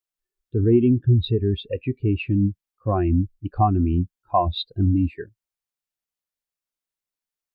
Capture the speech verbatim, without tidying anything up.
The rating considers education, crime, economy, cost, and leisure.